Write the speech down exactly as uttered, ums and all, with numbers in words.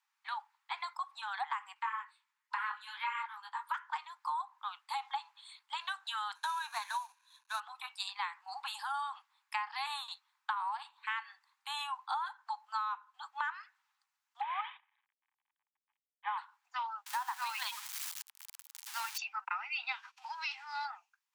luôn. Lấy nước cốt dừa đó là người ta bào dừa ra rồi người ta vắt lấy nước cốt rồi thêm lấy lấy nước dừa tươi về luôn. Rồi mua cho chị là ngũ vị hương, cà ri, tỏi, hành, tiêu, ớt, bột ngọt, nước mắm, muối. Rồi, rồi đó là nguyên liệu. Rồi chị vừa bảo cái gì nhỉ? Ngũ vị hương,